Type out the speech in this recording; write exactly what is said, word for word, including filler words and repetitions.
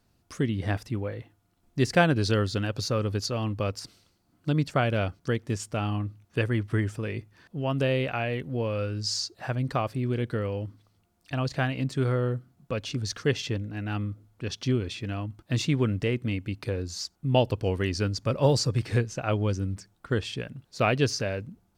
pretty hefty way. This kind of deserves an episode of its own, but let me try to break this down very briefly. One day I was having coffee with a girl and I was kind of into her, but she was Christian and I'm just Jewish, you know, and she wouldn't date me because multiple reasons, but also because I wasn't Christian. So I just said,